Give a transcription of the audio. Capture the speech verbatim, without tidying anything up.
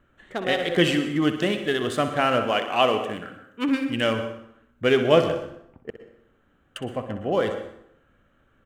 come out. Because you, you would think that it was some kind of like auto tuner, mm-hmm. you know, but it wasn't. Actual fucking voice.